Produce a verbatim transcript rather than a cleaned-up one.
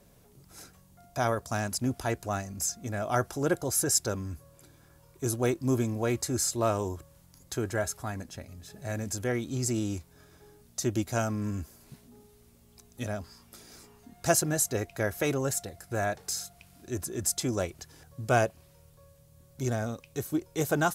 power plants, new pipelines. You know, our political system is way, moving way too slow to address climate change. And it's very easy to become, you know, pessimistic or fatalistic that it's, it's too late. But, you know, if we, if enough